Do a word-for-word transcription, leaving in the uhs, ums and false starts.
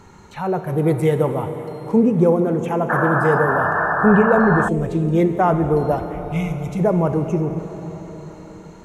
chala kadebe zedoga kungi gewanalu chala kadebe zedoga kungi lammi dusu machi yen tabi boda eh machida madu chiru